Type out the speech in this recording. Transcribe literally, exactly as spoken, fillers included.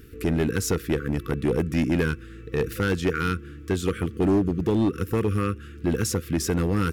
لكن للأسف يعني قد يؤدي إلى فاجعة تجرح القلوب وبضل أثرها للأسف لسنوات